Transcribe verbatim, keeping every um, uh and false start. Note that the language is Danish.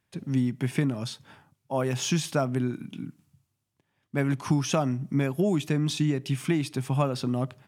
vi befinder os. Og jeg synes, der vil... Man vil kunne sådan med ro i stemmen sige, at de fleste forholder sig nok